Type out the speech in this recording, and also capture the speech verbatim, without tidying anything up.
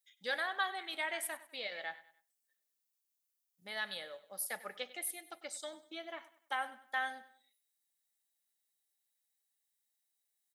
Yo nada más de mirar esas piedras me da miedo. O sea, porque es que siento que son piedras tan, tan...